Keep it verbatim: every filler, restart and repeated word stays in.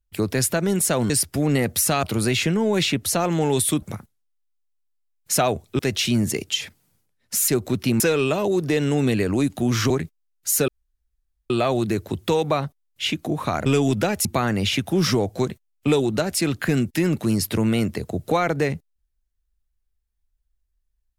Vechiul Testament sau ne spune Psalmul patruzeci și nouă și Psalmul o sută sau o sută cincizeci. Să cutim, să laude numele Lui cu juri, să laude cu toba și cu har. Lăudați pane și cu jocuri, lăudați-L cântând cu instrumente, cu coarde,